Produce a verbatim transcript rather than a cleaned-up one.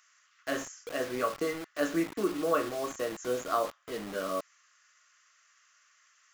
as as we obtain as we put more and more sensors out in the